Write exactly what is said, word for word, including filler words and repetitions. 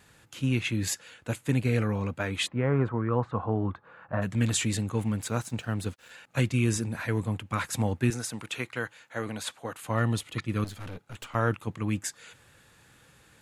key issues that Fine Gael are all about, the areas where we also hold uh, the ministries and government. So that's in terms of ideas and how we're going to back small business in particular, how we're going to support farmers, particularly those who've had a, a tired couple of weeks.